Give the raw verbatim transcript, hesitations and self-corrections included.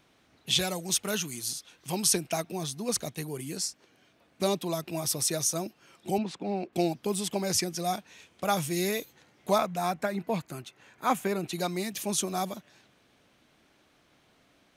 gera alguns prejuízos. Vamos sentar com as duas categorias, tanto lá com a associação, como com, com todos os comerciantes lá, para ver qual a data importante. A feira antigamente funcionava